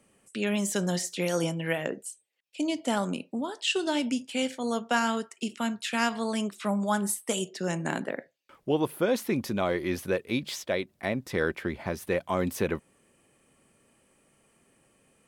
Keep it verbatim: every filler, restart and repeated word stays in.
experience on Australian roads. Can you tell me, what should I be careful about if I'm traveling from one state to another? Well, the first thing to know is that each state and territory has their own set of